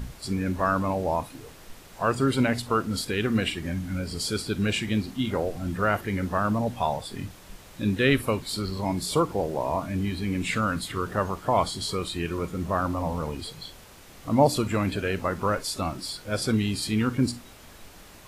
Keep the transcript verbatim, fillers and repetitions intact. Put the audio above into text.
is in the environmental law field. Arthur is an expert in the state of Michigan and has assisted Michigan's EGLE in drafting environmental policy, and Dave focuses on CERCLA law and using insurance to recover costs associated with environmental releases. I'm also joined today by Brett Stuntz, S M E's Senior Cons